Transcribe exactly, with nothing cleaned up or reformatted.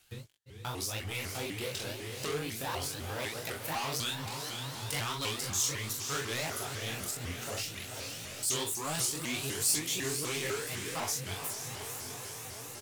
I was like, man, if I could get to thirty thousand, right? Like a thousand downloads and streams per day, I thought, man, it's gonna be crushing me. So for us to be here six years later and crossing out,